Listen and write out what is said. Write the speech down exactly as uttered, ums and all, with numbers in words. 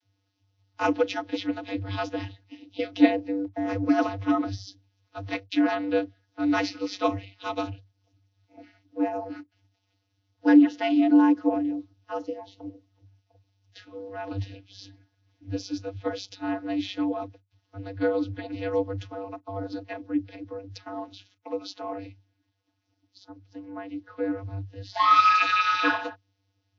I'll put your picture in the paper, how's that? You can't do that. Well, I promise. A picture and a, a nice little story. How about it? Well, when you stay here till I call you, I'll see you. Two relatives. This is the first time they show up, and the girl's been here over twelve hours, and every paper in town's full of the story. Something mighty queer about this.